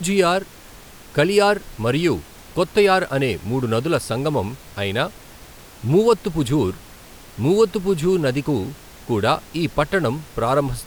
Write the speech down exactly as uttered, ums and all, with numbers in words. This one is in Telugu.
అజియార్, కలియార్ మరియు కొత్తయార్ అనే మూడు నదుల సంగమం అయిన మూవత్తుపుఝార్, మూవత్తుపుఝా నదికు కూడా ఈ పట్టణం ప్రారంభ స్థానం.